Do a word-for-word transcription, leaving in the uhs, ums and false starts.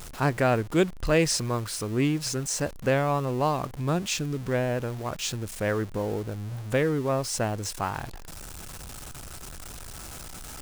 I got a good place amongst the leaves, and sat there on a log, munching the bread and watching the ferry boat, and very well satisfied.